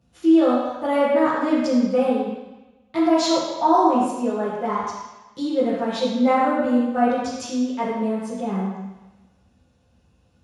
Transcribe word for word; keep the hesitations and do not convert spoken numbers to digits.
feel that I have not lived in vain, and I shall always feel like that, even if I should never be invited to tea at a manse again.